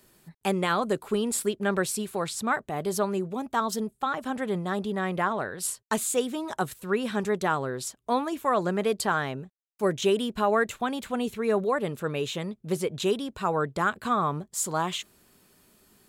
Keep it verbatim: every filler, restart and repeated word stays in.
And now the Queen Sleep Number C four Smart Bed is only one thousand five hundred ninety-nine dollars, a saving of three hundred dollars, only for a limited time. For J D Power twenty twenty-three award information, visit j d power dot com slash